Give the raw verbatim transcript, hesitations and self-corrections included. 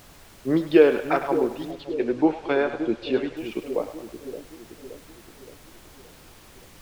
Miguel Abramovic est le beau-frère de Thierry Tussautois.